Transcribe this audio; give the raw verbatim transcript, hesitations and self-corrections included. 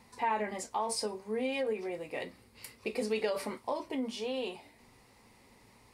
pattern is also really, really good because we go from open G